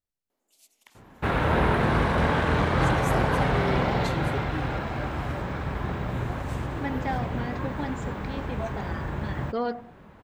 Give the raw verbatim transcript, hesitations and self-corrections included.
มันจะออกมาทุกวันศุกร์ที่สิบสามอ่ะก็